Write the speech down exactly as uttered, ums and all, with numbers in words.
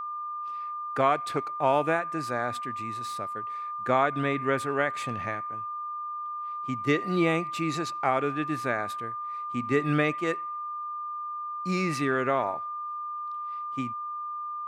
God took all that disaster Jesus suffered. God made resurrection happen. He didn't yank Jesus out of the disaster. He didn't make it easier at all. He